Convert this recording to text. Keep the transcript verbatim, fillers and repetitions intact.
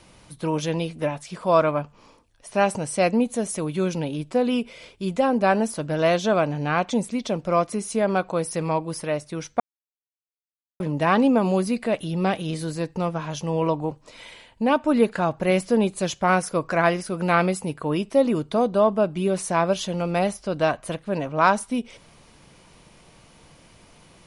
Združenih gradskih horova. Strasna sedmica se u južnoj Italiji i dan danas obeležava na način sličan procesijama koje se mogu sresti u Španiji. U ovim danima muzika ima izuzetno važnu ulogu. Napolje kao prestonica španskog kraljevskog namesnika u Italiji u to doba bio savršeno mesto da crkvene vlasti